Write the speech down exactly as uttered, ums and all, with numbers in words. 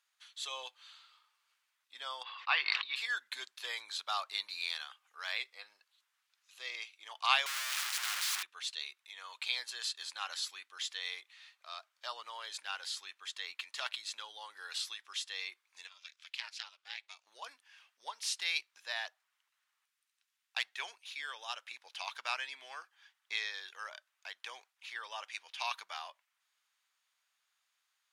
So, you know, I you hear good things about Indiana, right? And they, you know, Iowa is not a sleeper state. You know, Kansas is not a sleeper state. Uh, Illinois is not a sleeper state. Kentucky's no longer a sleeper state. You know, the, the cat's out of the bag. But one one state that I don't hear a lot of people talk about anymore is, or I don't hear a lot of people talk about